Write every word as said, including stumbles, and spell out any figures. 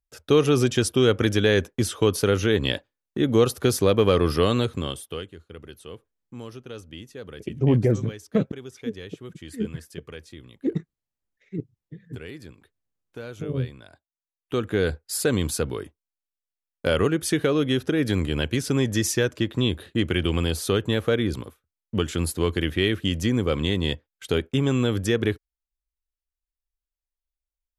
тоже зачастую определяет исход сражения, и горстка слабо вооруженных, но стойких храбрецов может разбить и обратить в бегство войска превосходящего в численности противника. Трейдинг — та же война, только с самим собой. О роли психологии в трейдинге написаны десятки книг и придуманы сотни афоризмов. Большинство корифеев едины во мнении, что именно в дебрях